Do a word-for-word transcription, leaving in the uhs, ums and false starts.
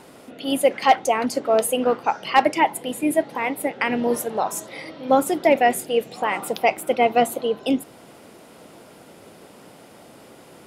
Peas are cut down to grow a single crop. Habitat, species of plants and animals are lost. The loss of diversity of plants affects the diversity of insects.